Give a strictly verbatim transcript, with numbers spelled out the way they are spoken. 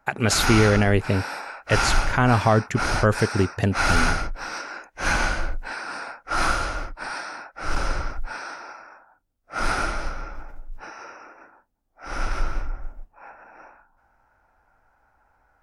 atmosphere and everything, it's kind of hard to perfectly pinpoint.